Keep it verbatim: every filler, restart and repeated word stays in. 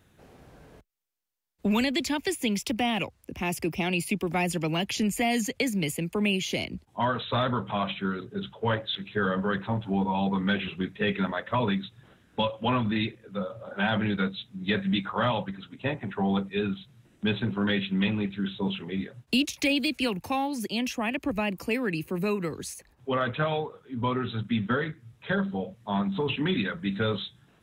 One of the toughest things to battle, the Pasco County Supervisor of Elections says, is misinformation. Our cyber posture is, is quite secure. I'm very comfortable with all the measures we've taken and my colleagues. But one of the, the an avenue that's yet to be corralled, because we can't control it, is misinformation, mainly through social media. Each day they field calls and try to provide clarity for voters. What I tell voters is be very careful on social media, because